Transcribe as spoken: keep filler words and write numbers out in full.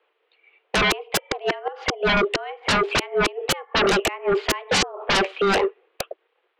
En este periodo se limitó esencialmente a publicar ensayo o poesía.